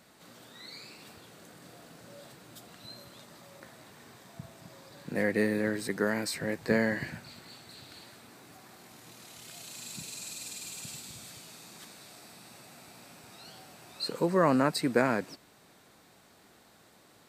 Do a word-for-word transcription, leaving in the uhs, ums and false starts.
There it is, there's the grass right there. So overall, not too bad.